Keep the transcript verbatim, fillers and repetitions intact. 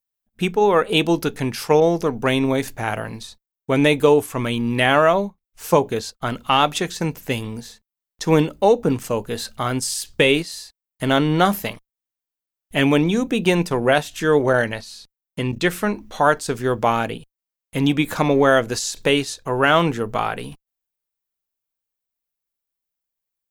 People are able to control their brainwave patterns when they go from a narrow focus on objects and things to an open focus on space and on nothing. And when you begin to rest your awareness in different parts of your body, and you become aware of the space around your body,